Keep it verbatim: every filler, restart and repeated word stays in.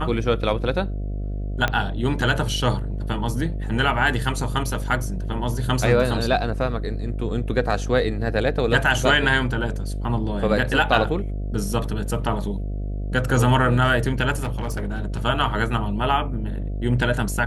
كل شويه تلعبوا ثلاثه؟ لا يوم ثلاثة في الشهر، انت فاهم قصدي؟ احنا بنلعب عادي خمسة وخمسة في حجز، انت فاهم قصدي؟ خمسة ايوه خمسة. لا انا فاهمك، إن انتوا انتوا جت عشوائي انها ثلاثه ولا جت عشوائي انها يوم ثلاثة؟ سبحان الله يعني. فبقت ثابته على طول؟ بالظبط بقت ثابته على طول. جت كذا مره انها بقت يوم ثلاثة. طب خلاص يا جدعان اتفقنا وحجزنا مع الملعب يوم ثلاثة من الساعه